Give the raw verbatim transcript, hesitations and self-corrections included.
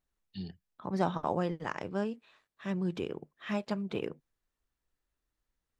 Ừ. Không bao giờ họ quay lại với hai mươi triệu, hai trăm triệu.